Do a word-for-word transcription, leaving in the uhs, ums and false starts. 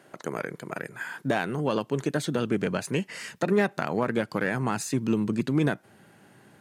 kemarin-kemarin. Dan walaupun kita sudah lebih bebas nih, ternyata warga Korea masih belum begitu minat